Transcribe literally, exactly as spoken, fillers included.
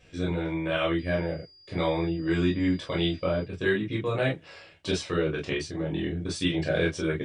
And then now we kind of can only really do twenty-five to thirty people a night just for the tasting menu, the seating time. It's like